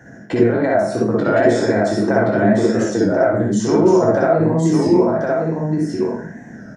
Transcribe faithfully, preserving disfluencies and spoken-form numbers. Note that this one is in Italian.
che il ragazzo potrà essere accettato, ma essere accettato solo a tale condizione, a tale condizione.